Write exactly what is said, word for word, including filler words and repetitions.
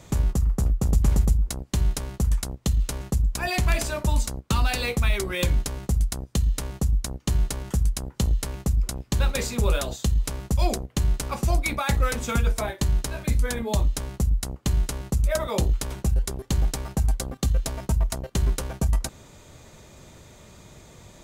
I like my circles and I like my rim. Let me see what else. Oh, a funky background sound effect. Let me find one. Here we go.